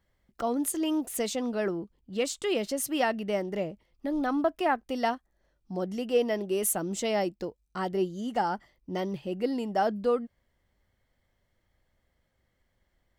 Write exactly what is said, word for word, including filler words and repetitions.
Counselling ಸೆಷನ್‌ಗಳು ಎಷ್ಟ್ ಯಶಸ್ವಿಯಾಗಿದೆ ಅಂದ್ರೆ ನಂಗ್ ನಂಬಕ್ಕೇ ಆಗ್ತಿಲ್ಲ. ಮೊದ್ಲಿಗೆ ನನ್ಗೆ ಸಂಶಯ ಇತ್ತು, ಆದ್ರೆ ಈಗ ನನ್ ಹೆಗಲ್ನಿಂದ ದೊಡ್ಡ್